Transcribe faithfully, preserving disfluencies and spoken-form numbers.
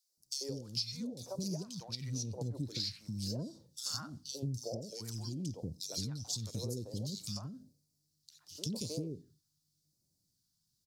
E oggi ho cambiato, oggi non sono più quella scimmia, ma un po' ho evoluto la mia consapevolezza emotiva, appunto che